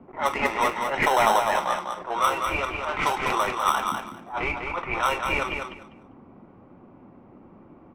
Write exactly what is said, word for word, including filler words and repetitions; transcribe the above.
County Influence, Central Alabama. Till nine P M Central Daylight Time. eight twenty-nine P M